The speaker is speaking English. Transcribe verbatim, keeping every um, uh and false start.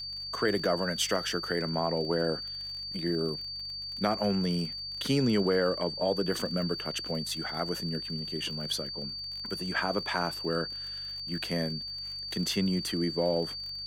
create a governance structure, create a model where you're not only keenly aware of all the different member touch points you have within your communication lifecycle, but that you have a path where you can continue to evolve